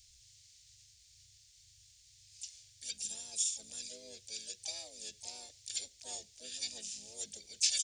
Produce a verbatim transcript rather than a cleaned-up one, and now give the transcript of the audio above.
Когда самолет летал, летал, упал прямо в воду.